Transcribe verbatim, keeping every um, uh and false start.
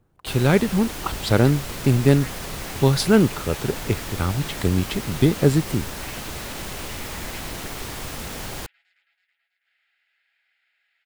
کھلاڑین ہنٛد افسرن تہنٛدین فٲصلن خٲطرٕ احترامٕچ کمی چھےٚ بے عزتی۔